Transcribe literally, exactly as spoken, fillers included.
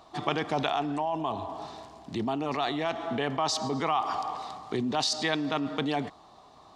kepada keadaan normal di mana rakyat bebas bergerak, perindustrian dan perniagaan